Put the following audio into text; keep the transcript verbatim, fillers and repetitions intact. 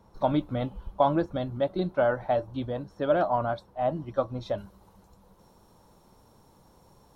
commitment, Congressman McIntyre has given several honors and recognition.